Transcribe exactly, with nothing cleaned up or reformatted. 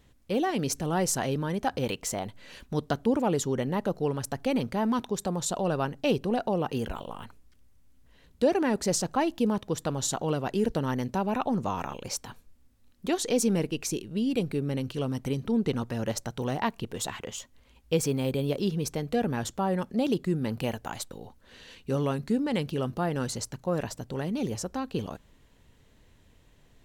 Eläimistä laissa ei mainita erikseen, mutta turvallisuuden näkökulmasta kenenkään matkustamossa olevan ei tule olla irrallaan. Törmäyksessä kaikki matkustamossa oleva irtonainen tavara on vaarallista. Jos esimerkiksi viidenkymmenen kilometrin tuntinopeudesta tulee äkkipysähdys, esineiden ja ihmisten törmäyspaino nelikymmenkertaistuu, jolloin kymmenen kilon painoisesta koirasta tulee neljäsataa kiloa.